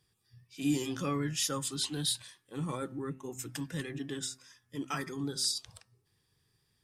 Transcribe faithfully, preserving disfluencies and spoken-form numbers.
He encouraged selflessness and hard work over competitiveness and idleness.